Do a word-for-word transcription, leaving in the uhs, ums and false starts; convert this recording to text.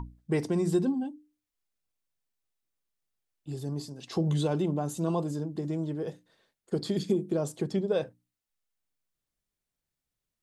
Batman'i izledin mi? İzlemişsindir. Çok güzel değil mi? Ben sinemada izledim. Dediğim gibi kötü biraz kötüydü de.